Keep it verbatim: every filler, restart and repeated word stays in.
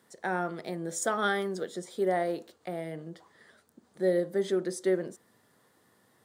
um, and the signs, which is headache and the visual disturbance.